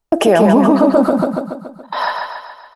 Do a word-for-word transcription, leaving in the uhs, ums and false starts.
어떡해요.